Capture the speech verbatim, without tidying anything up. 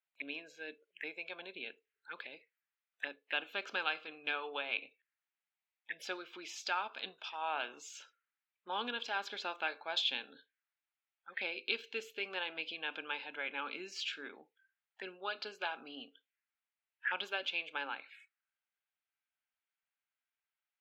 It means that they think I'm an idiot. Okay. That, that affects my life in no way. And so if we stop and pause long enough to ask ourselves that question, okay, if this thing that I'm making up in my head right now is true, then what does that mean? How does that change my life?